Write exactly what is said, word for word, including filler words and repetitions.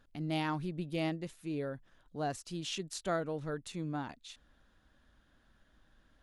and now he began to fear lest he should startle her too much.